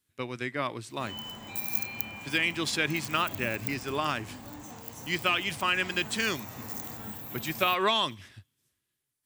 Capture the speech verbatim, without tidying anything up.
but what they got was life. Because the angel said, he's not dead, he is alive. You thought you'd find him in the tomb, but you thought wrong.